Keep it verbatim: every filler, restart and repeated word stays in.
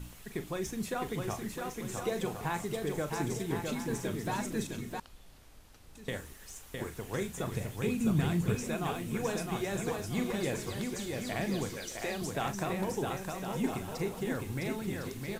Marketplace and shopping carts. Schedule package pickups and see your cheapest and fastest carriers with rates up to eighty-nine percent off U S P S and U P S. And with Stamps dot com mobile, you can take care of mailing.